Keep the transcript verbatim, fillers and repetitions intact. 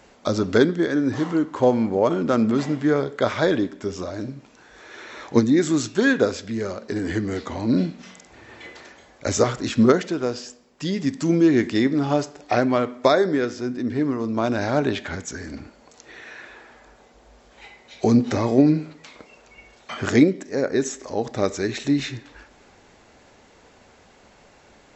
Also wenn wir in den Himmel kommen wollen, dann müssen wir Geheiligte sein. Und Jesus will, dass wir in den Himmel kommen. Er sagt, ich möchte, dass die, die du mir gegeben hast, einmal bei mir sind im Himmel und meine Herrlichkeit sehen. Und darum ringt er jetzt auch tatsächlich